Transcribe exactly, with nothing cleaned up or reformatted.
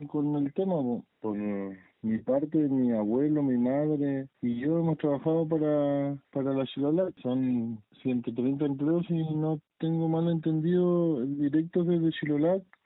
con el tema, por mi parte, mi abuelo, mi madre y yo hemos trabajado para, para la Chilola. Son ciento treinta empleos y no tengo malentendido directos desde Chilolac.